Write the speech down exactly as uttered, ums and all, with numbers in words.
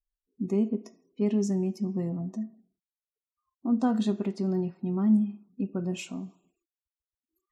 Дэвид первый заметил Вейланда. Он также обратил на них внимание и подошел.